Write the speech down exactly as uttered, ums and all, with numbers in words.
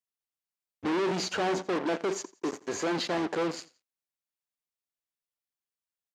Below these transport methods is the Sunshine Coast.